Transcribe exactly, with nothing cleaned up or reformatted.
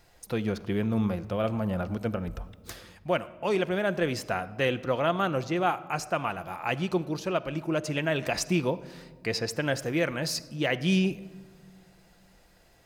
Estoy yo escribiendo un mail todas las mañanas, muy tempranito. Bueno, hoy la primera entrevista del programa nos lleva hasta Málaga. Allí concursó la película chilena El Castigo, que se estrena este viernes, y allí